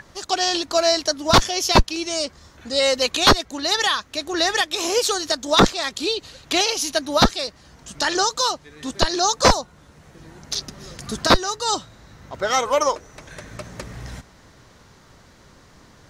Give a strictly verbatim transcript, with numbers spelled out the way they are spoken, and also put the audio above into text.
Con el, con el tatuaje ese aquí de... ¿De, de qué? ¿De culebra? ¿Qué culebra? ¿Qué es eso de tatuaje aquí? ¿Qué es ese tatuaje? ¿Tú estás loco? ¿Tú estás loco? ¿Tú estás loco? A pegar, gordo.